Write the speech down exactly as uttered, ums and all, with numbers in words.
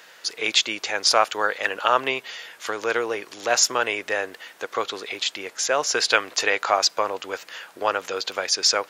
H D ten software and an Omni for literally less money than the Pro Tools H D Excel system today costs bundled with one of those devices. So